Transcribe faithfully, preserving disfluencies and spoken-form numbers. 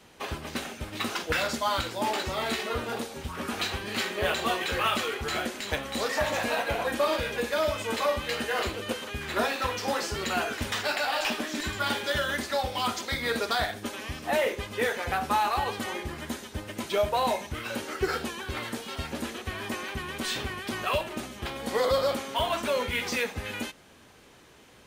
Well, that's fine, as long as I ain't moving. Yeah, look at my move, right? Let's say if we both, if it goes, we're both gonna go. There ain't no choice in the matter. She's back there, it's gonna launch me into that. Hey, Derek, I got five dollars for you. Jump off. Nope. Mama's gonna get you.